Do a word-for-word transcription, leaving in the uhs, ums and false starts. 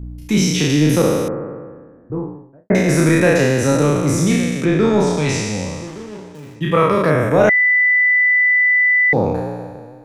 Тысяча девятьсот. Изобретатель задрот из МИД придумал Space War. И про то, как в бар